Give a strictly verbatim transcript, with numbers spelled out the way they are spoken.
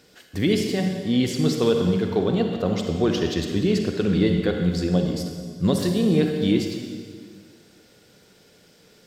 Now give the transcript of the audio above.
двести, и смысла в этом никакого нет, потому что большая часть людей, с которыми я никак не взаимодействую. Но среди них есть